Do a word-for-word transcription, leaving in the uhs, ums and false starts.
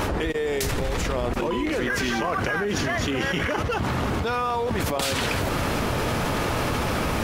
Hey, Voltron. Oh, you guys are fucked. I made some tea. No, we'll be fine.